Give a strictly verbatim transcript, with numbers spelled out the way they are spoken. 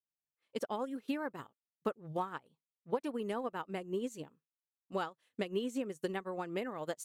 It's all you hear about. But why? What do we know about magnesium? Well, magnesium is the number one mineral that